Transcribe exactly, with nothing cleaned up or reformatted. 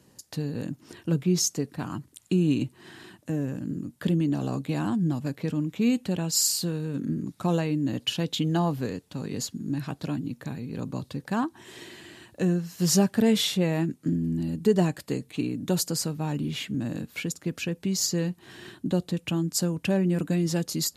logistyka i kryminologia, nowe kierunki. Teraz kolejny, trzeci, nowy to jest mechatronika i robotyka. W zakresie dydaktyki dostosowaliśmy wszystkie przepisy dotyczące uczelni, organizacji